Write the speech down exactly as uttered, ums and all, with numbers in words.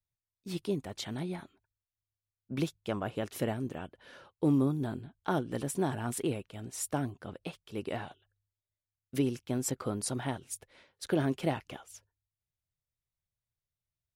gick inte att känna igen. Blicken var helt förändrad och munnen alldeles nära hans egen stank av äcklig öl. Vilken sekund som helst skulle han kräkas.